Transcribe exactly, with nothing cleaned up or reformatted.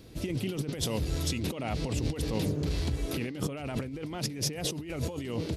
cien kilos de peso, sin Cora, por supuesto. Quiere mejorar, aprender más y desea subir al podio.